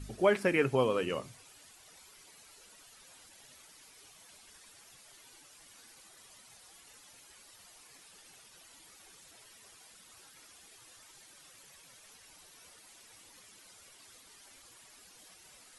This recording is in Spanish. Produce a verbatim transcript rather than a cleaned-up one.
¿Cuál sería el juego de Joan?